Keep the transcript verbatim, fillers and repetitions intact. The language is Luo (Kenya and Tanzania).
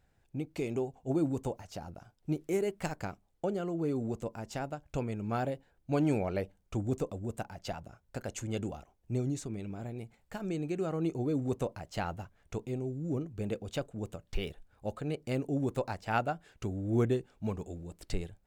ni kendo owe wuotho achadha. Ni ere kaka onyalo weyo wuotho achadha to min mare monyuole to wuotho awuotha achadha kaka chunye dwaro. Ne onyiso min mare ni ka min gi dwaro ni owe wuotho achadha to en owuon bende ochak wuotho tir. Ok ni en owuotho achadha to wuode mondo owuoth tir.